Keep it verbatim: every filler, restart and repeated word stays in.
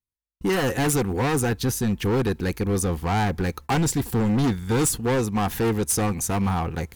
Yeah, as it was, I just enjoyed it. Like it was a vibe. Like honestly, for me, this was my favorite song somehow. Like